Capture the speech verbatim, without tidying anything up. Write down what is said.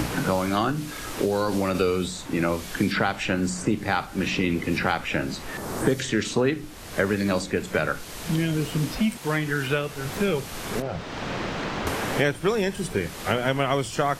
going on, or one of those, you know, contraptions, C PAP machine contraptions. Fix your sleep, everything else gets better. Yeah, there's some teeth grinders out there too. Yeah. Yeah, it's really interesting. I, I mean, I was shocked